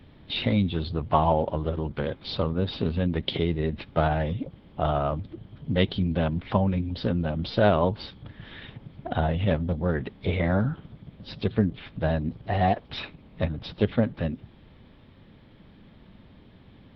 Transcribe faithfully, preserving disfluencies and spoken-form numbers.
changes the vowel a little bit. So this is indicated by uh, making them phonemes in themselves. I have the word air. It's different than at, and it's different than